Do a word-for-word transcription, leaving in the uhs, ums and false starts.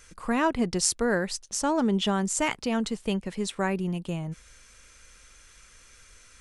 The crowd had dispersed. Solomon John sat down to think of his writing again.